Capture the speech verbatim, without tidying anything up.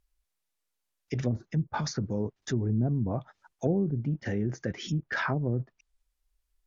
It was impossible to remember all the details that he covered